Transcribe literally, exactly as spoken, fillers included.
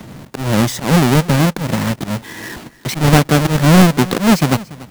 puheissa oli jotain paraakin, sillä vaikka virheet olisivat